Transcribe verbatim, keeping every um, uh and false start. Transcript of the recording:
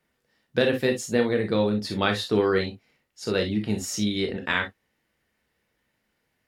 benefits. Then we're going to go into my story so that you can see and act